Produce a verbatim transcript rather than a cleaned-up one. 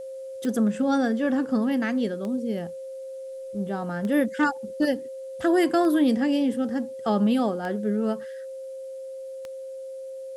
就怎么说呢？就是他可能会拿你的东西，你知道吗？就是他对他会告诉你，他给你说他哦没有了，就比如说